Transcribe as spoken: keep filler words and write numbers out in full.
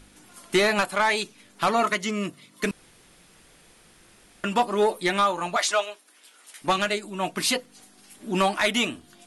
tiếng ngà thay halor cái jing bok ru yang ngau rong basnong bang ada unong perset unong aiding